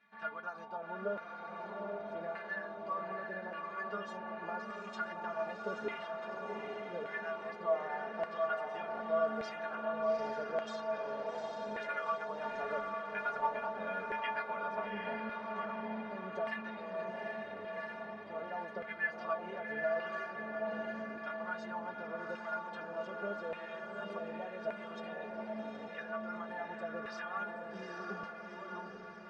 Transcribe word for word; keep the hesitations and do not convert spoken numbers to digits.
¿Te acuerdas de todo el mundo? Al final, todo el mundo tiene más momentos, más mucha gente habla de esto. Sí. Yo creo que darle esto a, a toda la afición, a todos los que sienten al lado de nosotros, eh, es lo mejor que podíamos hacer. ¿Estás emocionado? ¿De quién te acuerdas? Bueno, hay mucha gente que, que me hubiera gustado que hubiera estado aquí. Al final, tampoco han sido momentos bonitos para muchos de nosotros, eh, familiares, amigos que, que de la peor manera muchas veces se van. Y,